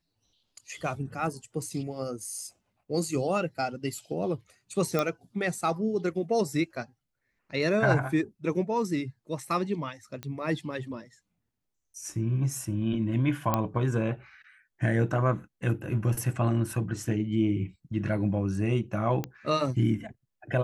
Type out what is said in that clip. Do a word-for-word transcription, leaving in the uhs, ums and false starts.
ficava em casa, tipo assim, umas onze horas, cara, da escola. Tipo assim, a hora que começava o Dragon Ball Z, cara. Aí era Ah, ver Dragon Ball Z. Gostava demais, cara. Demais, demais, demais. sim, sim, nem me fala, pois é. É, eu tava, eu, você falando sobre isso aí de, de Dragon Ball Z e tal, Ah, e aquela